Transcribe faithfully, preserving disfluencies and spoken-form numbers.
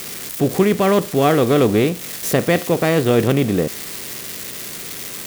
পুখুৰী পাৰত পোৱাৰ লগে লগেই চেপেত ককায়ে জয়ধ্বনি দিলে।